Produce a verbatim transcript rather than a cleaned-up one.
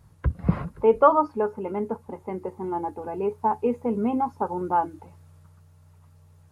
De todos los elementos presentes en la naturaleza es el menos abundante.